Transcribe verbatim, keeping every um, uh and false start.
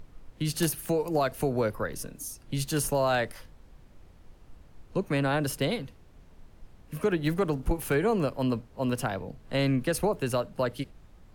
He's just for like for work reasons. He's just like, look, man, I understand. You've got to you've got to put food on the on the on the table, and guess what? There's like you.